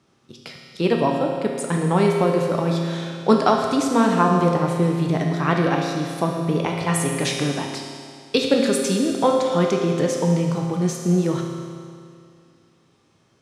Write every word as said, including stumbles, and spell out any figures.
Jede Woche gibt es eine neue Folge für euch und auch diesmal haben wir dafür wieder im Radioarchiv von B R Klassik gestöbert. Ich bin Christine und heute geht es um den Komponisten Johann